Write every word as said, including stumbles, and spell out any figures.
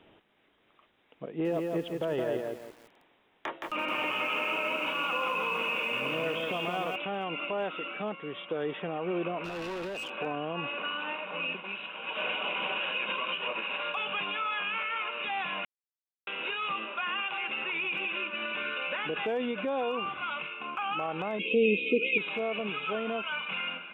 But yeah, it's, it's bad. And there's some out-of-town classic country station. I really don't know where that's from. But there you go, my nineteen sixty-seven Zenith